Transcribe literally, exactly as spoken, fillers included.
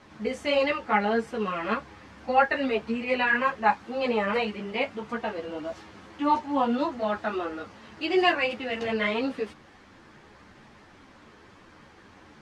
ഡിസൈനും കളേഴ്സുമാണ്. Cotton material ആണ്. ഇങ്ങനെയാണ് ഇതിന്റെ ദുപ്പട്ട വരുന്നത്. ടോപ്പ് വന്നു, ബോട്ടം വന്നു. ഇതിന്റെ റേറ്റ് വരുന്നത് നയൻ ഫിഫ്റ്റി.